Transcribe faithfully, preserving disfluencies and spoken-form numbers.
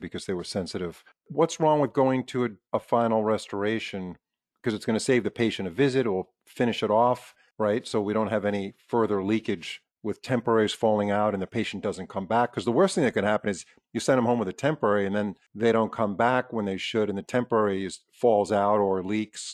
because they were sensitive. What's wrong with going to a, a final restoration? Because it's going to save the patient a visit or finish it off, right? So we don't have any further leakage with temporaries falling out and the patient doesn't come back. Because the worst thing that can happen is you send them home with a temporary and then they don't come back when they should, and the temporary is, falls out or leaks.